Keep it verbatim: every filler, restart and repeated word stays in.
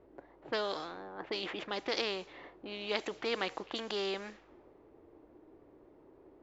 So uh, so if it's my turn, eh, you, you have to play my cooking game.